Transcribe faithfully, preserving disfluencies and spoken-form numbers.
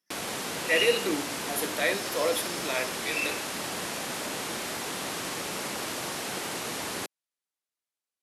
Terrial Group has a tile production plant in the